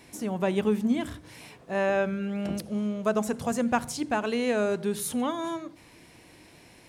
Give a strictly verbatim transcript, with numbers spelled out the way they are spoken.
Et on va y revenir. Euh, on va dans cette troisième partie parler euh, de soins.